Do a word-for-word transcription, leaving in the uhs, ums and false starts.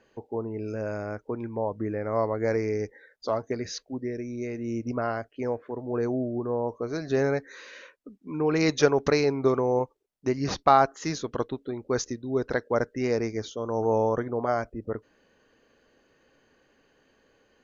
con il, con il mobile, no? Magari so, anche le scuderie di, di macchine o Formule uno, cose del genere, noleggiano, prendono degli spazi, soprattutto in questi due o tre quartieri che sono rinomati per